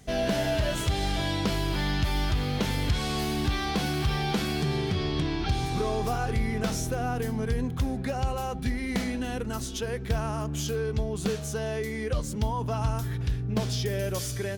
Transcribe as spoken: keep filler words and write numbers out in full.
W browari na starym rynku gala diner nas czeka. Przy muzyce i rozmowach noc się rozkręca.